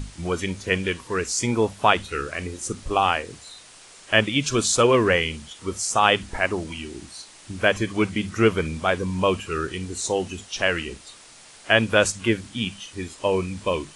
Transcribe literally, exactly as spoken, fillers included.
was intended for a single fighter and his supplies, and each was so arranged with side paddle wheels that it would be driven by the motor in the soldier's chariot, and thus give each his own boat.